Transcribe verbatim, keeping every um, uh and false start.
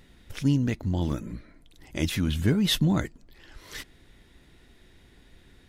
Kathleen McMullen, and she was very smart.